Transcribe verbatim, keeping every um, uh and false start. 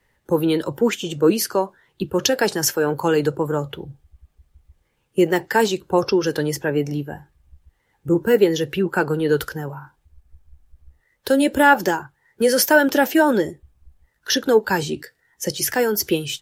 Powinien opuścić boisko i poczekać na swoją kolej do powrotu. Jednak Kazik poczuł, że to niesprawiedliwe. Był pewien, że piłka go nie dotknęła. To nieprawda! Nie zostałem trafiony! Krzyknął Kazik, zaciskając pięść.